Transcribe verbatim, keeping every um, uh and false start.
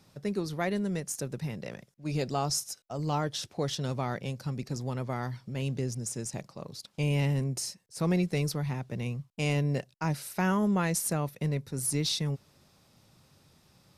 I think it was right in the midst of the pandemic. We had lost a large portion of our income because one of our main businesses had closed. And so many things were happening. And I found myself in a position